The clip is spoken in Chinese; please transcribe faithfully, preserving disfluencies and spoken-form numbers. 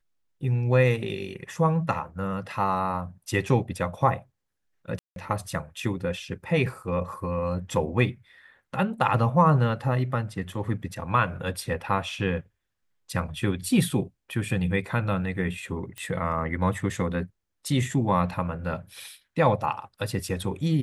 因为双打呢，它节奏比较快，它讲究的是配合和走位。单打的话呢，它一般节奏会比较慢，而且它是讲究技术，就是你会看到那个球球啊，羽毛球手的技术啊，他们的吊打，而且节奏一